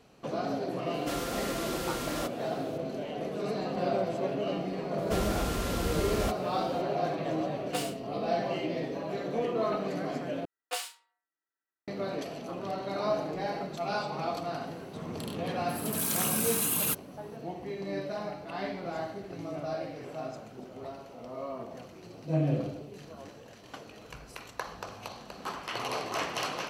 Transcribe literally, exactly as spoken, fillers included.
गोपनीयता कायम राखी ईमानदारी के साथ पूरा करो। धन्यवाद।